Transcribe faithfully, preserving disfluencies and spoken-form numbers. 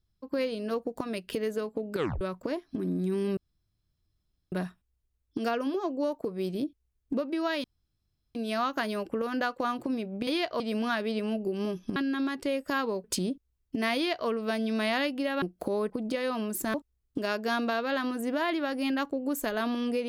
okwerinda okukomekkereza okuggalwa kwe mu nnyumba. Nga lumu ogwokubiri, Bobi Wine yawakanya okulonda kwa nkumi bbiri mu abiri mu gumu bannamateeka abo kuti naye oluvannyuma yalagira mu kkooti kuggyayo omusango ng'agamba abalamuzi baali bagenda kugusala mu ngeri